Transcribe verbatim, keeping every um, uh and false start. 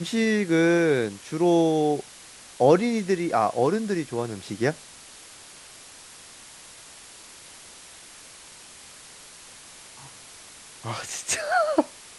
음식은 주로 어린이들이, 아, 어른들이 좋아하는 음식이야? 아, 진짜.